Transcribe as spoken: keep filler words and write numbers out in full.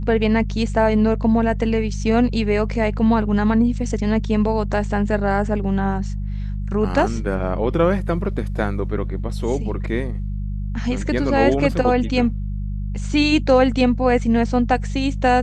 súper bien aquí, estaba viendo como la televisión y veo que hay como alguna manifestación aquí en Bogotá, están cerradas algunas rutas. Anda, otra vez están protestando, pero ¿qué pasó? Sí. ¿Por qué? Ay, No es que tú entiendo, no sabes hubo uno que hace todo el poquito. tiempo, sí, todo el tiempo es, y no son taxistas.